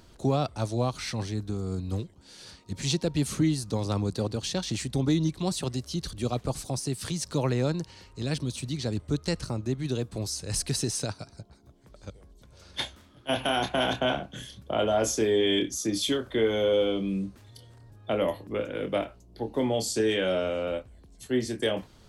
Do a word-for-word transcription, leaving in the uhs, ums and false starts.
Pourquoi avoir changé de nom ? Et puis j'ai tapé Freeze dans un moteur de recherche et je suis tombé uniquement sur des titres du rappeur français Freeze Corleone. Et là, je me suis dit que j'avais peut-être un début de réponse. Est-ce que c'est ça ? Voilà, c'est, c'est sûr que... Alors, bah, bah, pour commencer, euh, Freeze était un